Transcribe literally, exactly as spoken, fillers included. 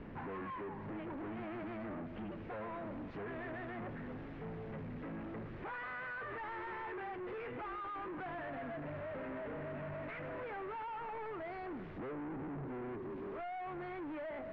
为人民无敌风筝。Prosperity bomber, and we're rolling, rolling, rolling, yeah.